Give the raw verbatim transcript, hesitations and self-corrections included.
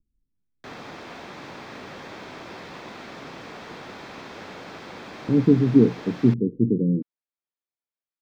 Ah, sí, sí, sí, existe, existe también.